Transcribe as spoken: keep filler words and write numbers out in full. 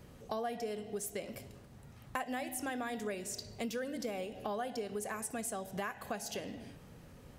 All I did was think. At nights, my mind raced, and during the day, all I did was ask myself that question: